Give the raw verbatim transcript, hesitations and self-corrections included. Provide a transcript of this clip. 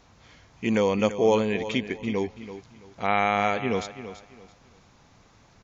you know, enough oil in it to keep it, you know, uh, you know,